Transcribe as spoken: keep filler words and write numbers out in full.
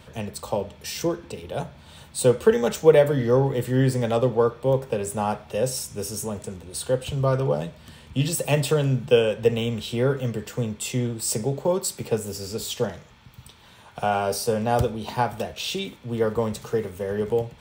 and it's called Short Data. So pretty much whatever you're, if you're using another workbook that is not this, this is linked in the description, by the way, you just enter in the, the name here in between two single quotes because this is a string. Uh, so now that we have that sheet, we are going to create a variable.